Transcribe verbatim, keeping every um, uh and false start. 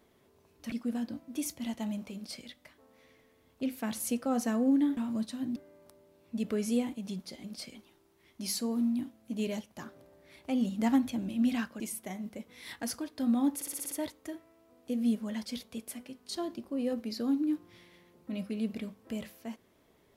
di cui vado disperatamente in cerca. Il farsi cosa una, trovo ciò di poesia e di ingegno, di sogno e di realtà. È lì, davanti a me, miracolo esistente. Ascolto Mozart e vivo la certezza che ciò di cui ho bisogno, un equilibrio perfetto,